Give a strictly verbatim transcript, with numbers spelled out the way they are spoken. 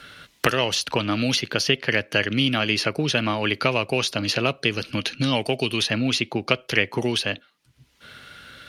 Praostkonna muusikasekretär Miina-Liisa Kuusemaa oli kava koostamisel appi võtnud Nõo koguduse muusiku Katre Kruse.